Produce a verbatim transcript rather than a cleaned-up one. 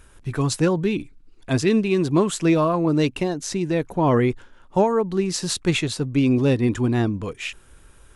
Because they'll be, as Indians mostly are when they can't see their quarry, horribly suspicious of being led into an ambush.